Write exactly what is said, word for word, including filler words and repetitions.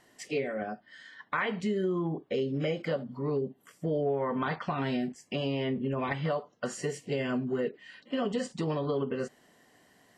mascara. I do a makeup group for my clients, and, you know, I help assist them with, you know, just doing a little bit of